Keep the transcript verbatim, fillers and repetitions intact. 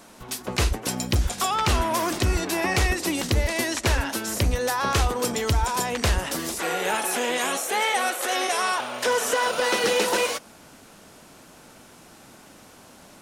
Oh, do you dance, do you dance now? Sing it loud with me right now. Say I, say I, say I, say I, 'cause I believe we